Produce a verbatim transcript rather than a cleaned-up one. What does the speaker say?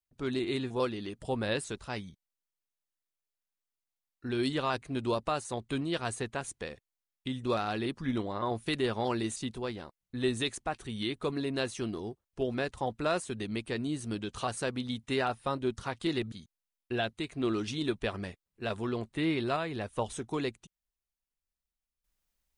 Pelé et le vol et les promesses trahies. Le Irak ne doit pas s'en tenir à cet aspect. Il doit aller plus loin en fédérant les citoyens, les expatriés comme les nationaux, pour mettre en place des mécanismes de traçabilité afin de traquer les billes. La technologie le permet, la volonté est là et la force collective.